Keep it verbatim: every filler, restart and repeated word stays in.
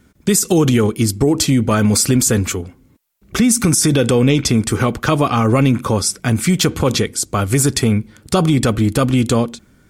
This audio is brought to you by Muslim Central. Please consider donating to help cover our running costs and future projects by visiting w w w dot